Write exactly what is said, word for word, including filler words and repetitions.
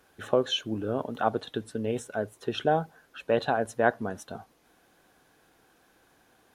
die Volksschule und arbeitete zunächst als Tischler, später als Werkmeister.